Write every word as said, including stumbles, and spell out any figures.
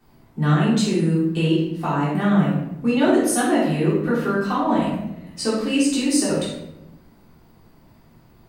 nine two eight five nine. We know that some of you prefer calling, so please do so.